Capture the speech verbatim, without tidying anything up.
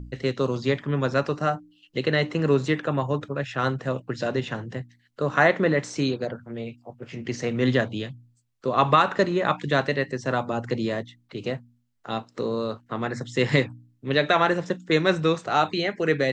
थे तो रोजिएट में मजा तो था, लेकिन आई थिंक रोजिएट का माहौल थोड़ा शांत है और कुछ ज्यादा शांत है। तो हायाट में लेट्स सी, अगर हमें अपॉर्चुनिटी सही मिल जाती है तो आप बात करिए। आप तो जाते रहते सर, आप बात करिए आज, ठीक है। आप तो हमारे सबसे मुझे लगता है हमारे सबसे फेमस दोस्त आप ही हैं पूरे बैच